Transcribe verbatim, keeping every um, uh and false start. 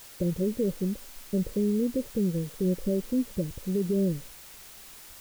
Dante listened and plainly distinguished the approaching steps of the jailer.